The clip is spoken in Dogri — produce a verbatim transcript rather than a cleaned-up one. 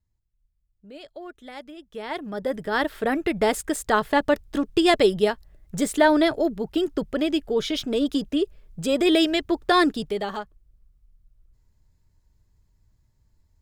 में होटलै दे गैर मददगार फ्रंट डैस्क स्टाफै पर त्रुट्टियै पेई गेआ जिसलै उ'नें ओह् बुकिंग तुप्पने दी कोशश नेईं कीती जेह्दे लेई में भुगतान कीते दा हा।